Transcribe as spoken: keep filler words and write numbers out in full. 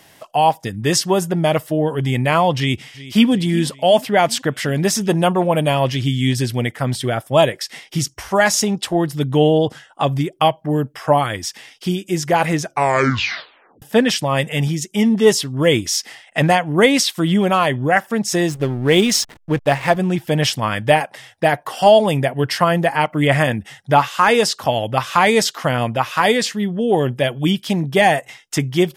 often. This was the metaphor or the analogy he would use all throughout Scripture. And this is the number one analogy he uses when it comes to athletics. He's pressing towards the goal of the upward prize. He has got his eyes finish line and he's in this race. And that race for you and I references the race with the heavenly finish line, that, that calling that we're trying to apprehend, the highest call, the highest crown, the highest reward that we can get to give